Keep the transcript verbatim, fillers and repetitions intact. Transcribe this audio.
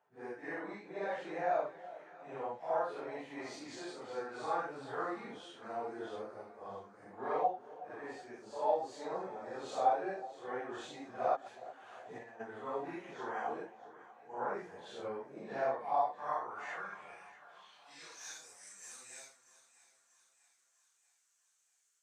That there, we, we actually have, you know, parts of H V A C systems that are designed for this very use. You know, there's a, a, um, a grill that basically installs the ceiling on the other side of it. It's ready to receive the duct, and there's no leakage around it or anything. So you need to have a proper assurance plan.